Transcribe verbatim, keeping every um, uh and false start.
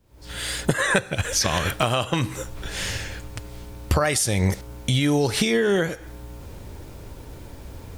Solid. Um, pricing. You will hear